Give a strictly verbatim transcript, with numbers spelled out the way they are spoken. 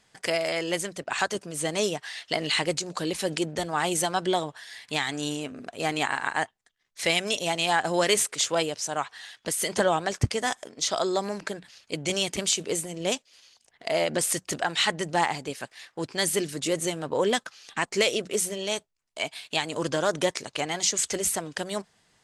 ك لازم تبقى حاطط ميزانية، لأن الحاجات دي مكلفة جدًا وعايزة مبلغ يعني يعني ع فاهمني؟ يعني هو risk شوية بصراحة، بس أنت لو عملت كده إن شاء الله ممكن الدنيا تمشي بإذن الله. آآ بس تبقى محدد بقى أهدافك، وتنزّل فيديوهات زي ما باقول لك، هتلاقي بإذن الله آآ يعني أوردرات جات لك. يعني أنا شُفت لسه من كام يوم